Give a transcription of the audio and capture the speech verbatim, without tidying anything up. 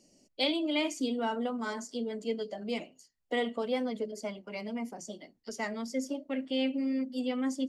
El inglés sí lo hablo más y lo entiendo también, pero el coreano, yo no sé, el coreano me fascina. O sea, no sé si es porque es un idioma así